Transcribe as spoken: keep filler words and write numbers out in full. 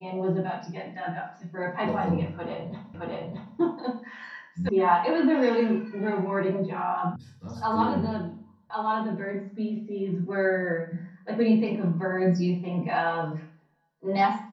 and was about to get dug up for a pipeline to get put in, put in. So yeah, it was a really rewarding job. That's a good. lot of the, a lot of the bird species were, like when you think of birds, you think of nests